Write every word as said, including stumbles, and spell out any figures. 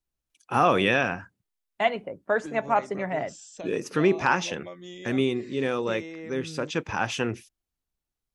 Oh yeah. Anything. First thing that pops in your head. It's for me, passion. I mean, you know, like there's such a passion